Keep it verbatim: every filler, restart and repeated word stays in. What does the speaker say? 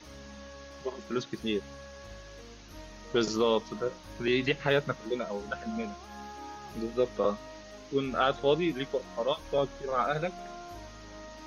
باخد فلوس كتير. بالظبط، ده دي, دي حياتنا كلنا او ده حلمنا. بالظبط اه. تكون قاعد فاضي ليك وقت فراغ تقعد فيه مع اهلك،